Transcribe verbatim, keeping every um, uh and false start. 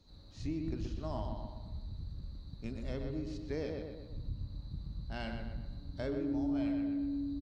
see Krishna in every step and every moment